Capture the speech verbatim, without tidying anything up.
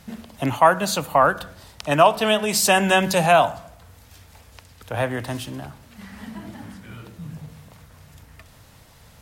and hardness of heart and ultimately send them to hell. Do I have your attention now?